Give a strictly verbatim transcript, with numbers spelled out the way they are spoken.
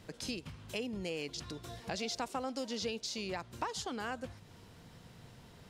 Aqui é inédito. A gente está falando de gente apaixonada